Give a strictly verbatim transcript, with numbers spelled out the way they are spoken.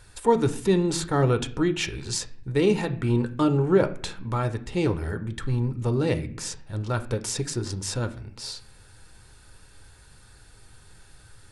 For the thin scarlet breeches, they had been unripped by the tailor between the legs and left at sixes and sevens.